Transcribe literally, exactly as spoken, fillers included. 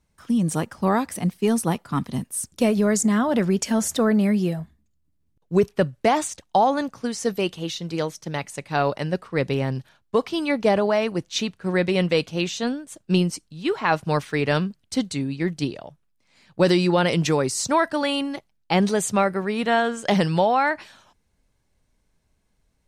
Cleans like Clorox and feels like confidence. Get yours now at a retail store near you. With the best all-inclusive vacation deals to Mexico and the Caribbean, booking your getaway with Cheap Caribbean Vacations means you have more freedom to do your deal. Whether you want to enjoy snorkeling, endless margaritas, and more,